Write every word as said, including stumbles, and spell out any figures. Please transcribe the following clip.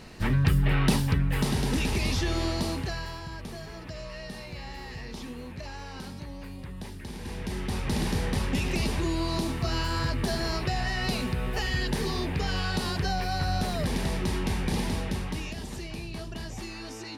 E quem julga também é julgado. E quem culpa também é culpado. E assim o Brasil se